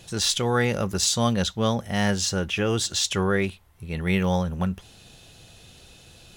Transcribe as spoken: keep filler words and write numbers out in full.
the story of the song as well as uh, Joe's story. You can read it all in one place.